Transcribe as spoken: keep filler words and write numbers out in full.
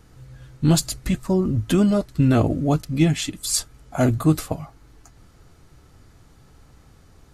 Most people do not know what gearshifts are good for.